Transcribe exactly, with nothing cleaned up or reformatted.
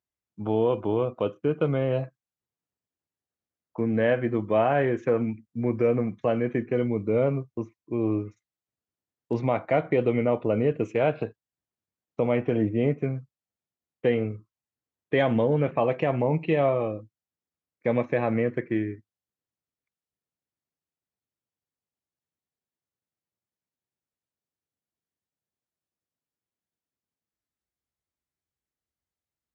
Boa, boa. Pode ser também, é. Com neve em Dubai, sei lá, mudando, o planeta inteiro mudando. Os, os, os macacos iam dominar o planeta, você acha? São mais inteligentes, né? Tem, tem a mão, né? Fala que é a mão que é, a- que é uma ferramenta que.